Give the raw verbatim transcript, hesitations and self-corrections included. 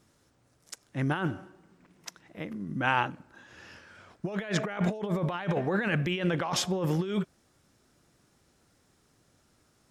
Amen. Amen. Well, guys, grab hold of a Bible. We're going to be in the Gospel of Luke.